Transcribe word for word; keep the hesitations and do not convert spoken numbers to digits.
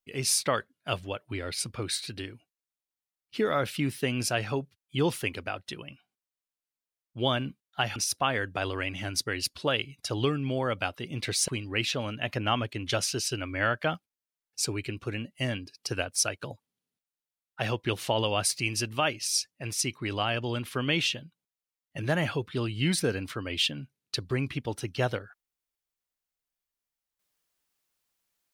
a start of what we are supposed to do. Here are a few things I hope you'll think about doing. One, I am inspired by Lorraine Hansberry's play to learn more about the intersection between racial and economic injustice in America so we can put an end to that cycle. I hope you'll follow Austine's advice and seek reliable information, and then I hope you'll use that information to bring people together.